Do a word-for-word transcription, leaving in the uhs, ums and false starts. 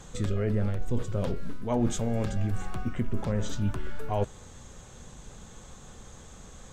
is already, and I thought that why would someone want to give a cryptocurrency out